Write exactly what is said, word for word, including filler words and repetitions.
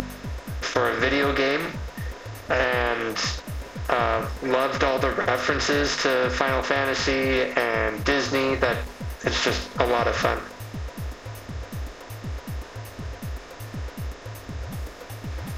for a video game, and uh, loved all the references to Final Fantasy and Disney. That it's just a lot of fun.